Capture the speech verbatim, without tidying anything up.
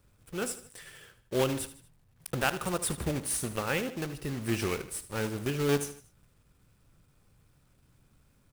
Und, und dann kommen wir zu Punkt zwei, nämlich den Visuals. Also Visuals